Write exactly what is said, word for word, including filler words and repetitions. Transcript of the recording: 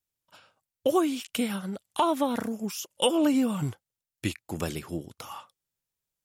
Oikean avaruusolion, pikkuveli huutaa.